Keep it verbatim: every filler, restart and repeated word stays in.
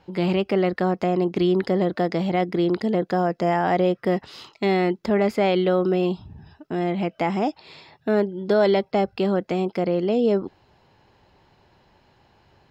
गहरे कलर का होता है, यानी ग्रीन कलर का, गहरा ग्रीन कलर का होता है, और एक थोड़ा सा येलो में रहता है। दो अलग टाइप के होते हैं करेले। ये